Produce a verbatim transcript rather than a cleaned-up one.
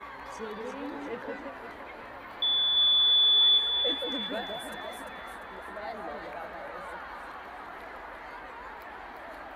It's the best.